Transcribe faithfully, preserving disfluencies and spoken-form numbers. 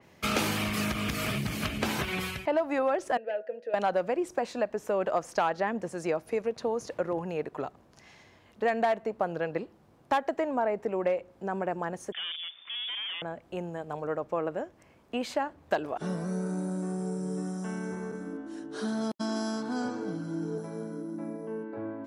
Hello viewers and welcome to another very special episode of Star Jam. This is your favorite host Rohini Edukula. രണ്ടായിരത്തി പന്ത്രണ്ടിൽ തട്ടത്തിൻ മറയത്തിലൂടെ നമ്മുടെ മനസ്സ് ഇന്ന് നമ്മളോടൊപ്പം ഉള്ളത് ഈഷ തൽവാർ.